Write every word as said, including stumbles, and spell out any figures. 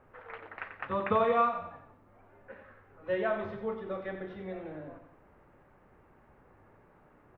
Do doja dhe jam i sigurt që do kem pëlqimin